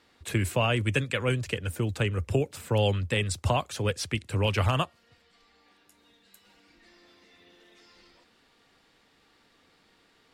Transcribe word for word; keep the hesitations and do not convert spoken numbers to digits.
two five. We didn't get round to getting the full-time report from Dens Park, so let's speak to Roger Hannah.